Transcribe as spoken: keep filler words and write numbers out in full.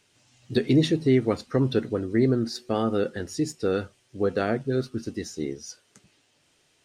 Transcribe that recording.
The initiative was prompted when Riemann's father and sister were diagnosed with the disease.